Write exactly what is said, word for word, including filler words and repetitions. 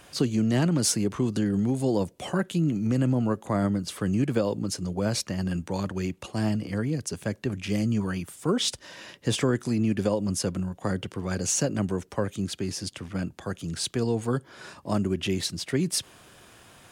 also unanimously approved the removal of parking minimum requirements for new developments in the West and in Broadway Plan area. It's effective January first. Historically, new developments have been required to provide a set number of parking spaces to prevent parking spillover onto adjacent streets.